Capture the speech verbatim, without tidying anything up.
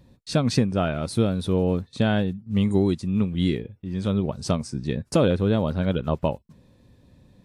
像现在啊，虽然说现在名古屋已经怒夜了，已经算是晚上时间，照理来说现在晚上应该冷到爆，